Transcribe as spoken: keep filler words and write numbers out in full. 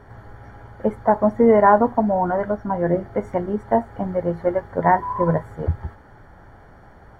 Está considerado como uno de los mayores especialistas en Derecho Electoral de Brasil.